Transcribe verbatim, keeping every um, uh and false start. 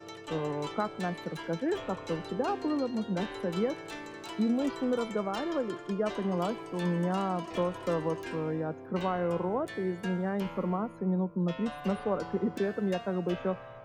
э, как, Настя, расскажи, как-то у тебя было, может, дать совет. И мы с ним разговаривали, и я поняла, что у меня просто вот я открываю рот, и из меня информация минут на тридцать, на сорок, и при этом я как бы еще